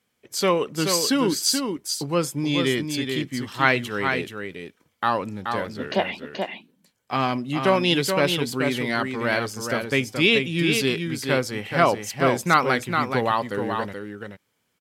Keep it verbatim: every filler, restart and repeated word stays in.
So the so suits, the suits was needed, was needed to keep you, to keep hydrated, you hydrated out in the out desert. Okay, okay. Um, you don't um, need a special, need a special breathing, breathing apparatus, apparatus and stuff. They, and stuff. They did they use did it use because it, because it helps, it helps, but it's not but like it's if not you like go out there, you're gonna, you're gonna